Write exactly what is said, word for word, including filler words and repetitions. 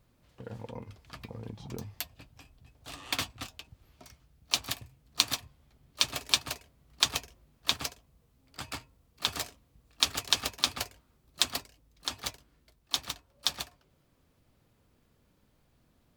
Okay, hold on. What I need to do.